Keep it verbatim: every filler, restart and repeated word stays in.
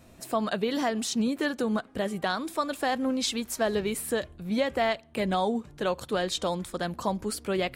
Vom Wilhelm Schneider, dem Präsident von der Fernuni Schweiz, wollen wissen, wie der genau der aktuelle Stand von dem Campusprojekt